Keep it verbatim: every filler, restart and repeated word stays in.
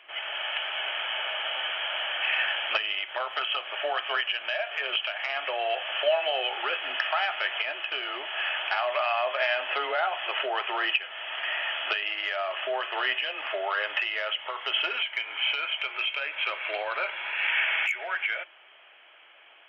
The purpose of the fourth Region Net is to handle formal written traffic into, out of, and throughout the fourth Region. The uh, fourth Region, for M T S purposes, consists of the states of Florida, Georgia,